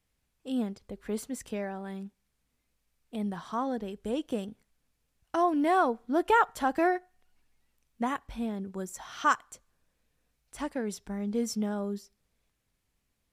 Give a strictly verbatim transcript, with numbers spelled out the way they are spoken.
and the Christmas caroling, and the holiday baking. Oh no, look out, Tucker! That pan was hot. Tucker's burned his nose.